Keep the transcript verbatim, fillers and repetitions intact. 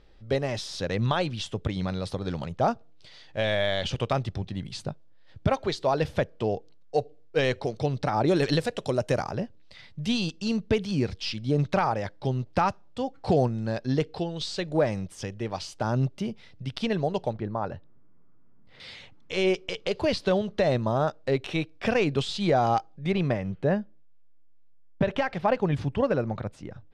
benessere mai visto prima nella storia dell'umanità, eh, sotto tanti punti di vista, però questo ha l'effetto op- eh, co- contrario, l'effetto collaterale di impedirci di entrare a contatto con le conseguenze devastanti di chi nel mondo compie il male. E, e, e questo è un tema eh, che credo sia dirimente, perché ha a che fare con il futuro della democrazia.